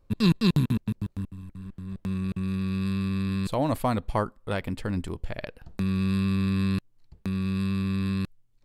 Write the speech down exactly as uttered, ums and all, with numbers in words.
So I want to find a part that I can turn into a pad.